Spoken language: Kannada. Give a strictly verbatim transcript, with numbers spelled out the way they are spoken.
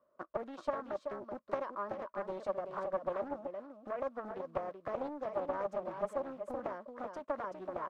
ಒಡಿಶಾ ಮತ್ತು ಉತ್ತರ ಆಂಧ್ರ ಪ್ರದೇಶದ ಭಾಗಗಳನ್ನು ಒಳಗೊಂಡಿದ್ದ ಕಳಿಂಗದ ರಾಜನ ಹೆಸರು ಕೂಡ ಖಚಿತವಾಗಿಲ್ಲ.